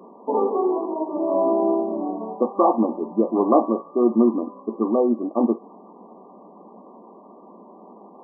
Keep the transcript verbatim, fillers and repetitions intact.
The fragmented yet relentless third movement, it delays and under